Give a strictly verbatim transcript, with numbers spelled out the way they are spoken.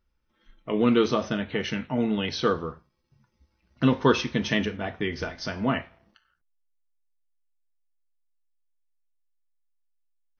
a Windows Authentication only server. And of course, you can change it back the exact same way.